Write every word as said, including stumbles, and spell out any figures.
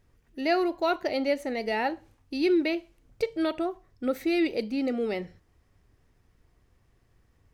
lewru korka e nder Sénégal yimɓe tiɗnoto no feewi e diine mumen